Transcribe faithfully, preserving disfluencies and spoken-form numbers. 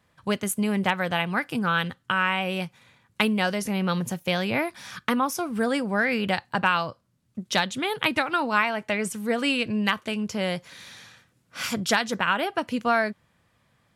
with this new endeavor that I'm working on, I I know there's going to be moments of failure. I'm also really worried about judgment. I don't know why. Like, there's really nothing to judge about it, but people are